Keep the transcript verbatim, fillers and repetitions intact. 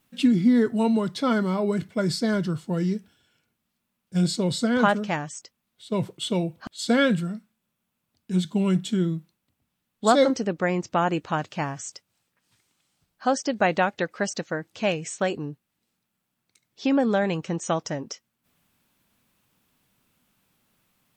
let you hear it one more time. I always play Sandra for you. And so Sandra... Podcast. So, so Sandra is going to... Welcome say, to the Brains Body Podcast. Hosted by Doctor Christopher K. Slayton. Human Learning Consultant.